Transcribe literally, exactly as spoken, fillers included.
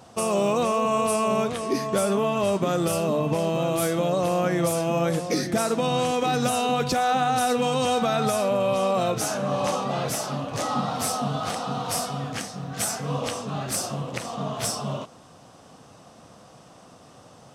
کربلا وای وای وای کربلا کربلا